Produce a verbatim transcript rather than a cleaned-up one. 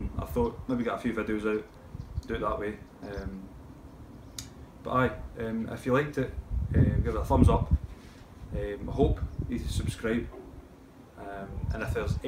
I thought maybe get a few videos out, do it that way. Um, but aye, um, if you liked it, uh, give it a thumbs up. Um, I hope you subscribe, um, and if there's